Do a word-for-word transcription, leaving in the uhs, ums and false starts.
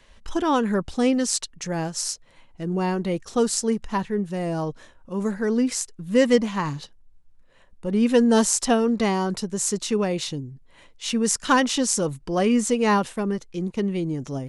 put on her plainest dress, and wound a closely patterned veil over her least vivid hat. But even thus toned down to the situation, she was conscious of blazing out from it inconveniently.